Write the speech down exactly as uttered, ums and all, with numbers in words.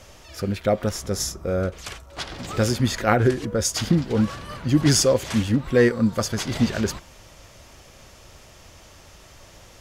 Sondern ich glaube, dass, dass, äh, dass ich mich gerade über Steam und Ubisoft und Uplay und was weiß ich nicht alles